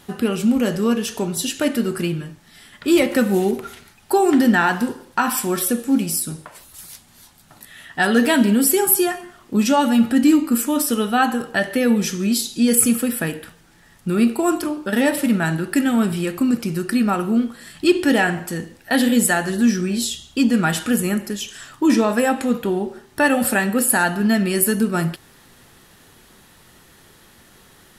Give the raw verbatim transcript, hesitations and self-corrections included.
pelos moradores como suspeito do crime e acabou condenado à força por isso. Alegando inocência, o jovem pediu que fosse levado até o juiz e assim foi feito. No encontro, reafirmando que não havia cometido crime algum e perante as risadas do juiz e demais presentes, o jovem apontou para um frango assado na mesa do banquete.